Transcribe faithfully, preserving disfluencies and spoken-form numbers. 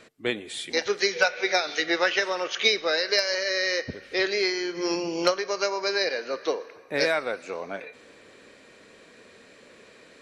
Benissimo. E tutti i trafficanti mi facevano schifo e, e, e li, non li potevo vedere, dottore. E ha ragione.